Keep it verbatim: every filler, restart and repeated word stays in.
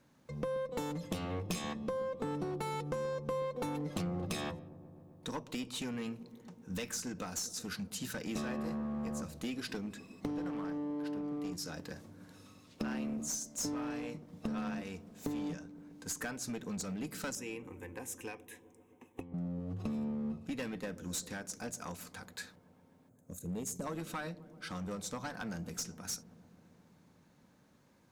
Drop-D-Tuning, Wechselbass zwischen tiefer E-Seite, jetzt auf D gestimmt, und der normal gestimmten D-Seite. Eins, zwei, drei, vier. Das Ganze mit unserem Lick versehen und wenn das klappt, wieder mit der Blues-Terz als Auftakt. Auf dem nächsten Audiofile schauen wir uns noch einen anderen Wechselbass an.